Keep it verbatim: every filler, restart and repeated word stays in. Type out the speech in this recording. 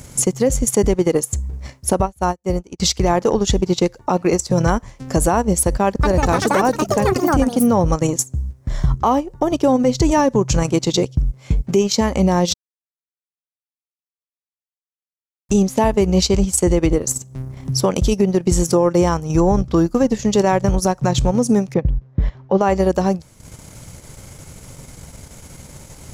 stres hissedebiliriz. Sabah saatlerinde ilişkilerde oluşabilecek agresyona, kaza ve sakarlıklara karşı daha dikkatli ve temkinli olmalıyız. Ay on iki on beşte Yay burcuna geçecek. Değişen enerji, iyimser ve neşeli hissedebiliriz. Son iki gündür bizi zorlayan yoğun duygu ve düşüncelerden uzaklaşmamız mümkün. Olaylara daha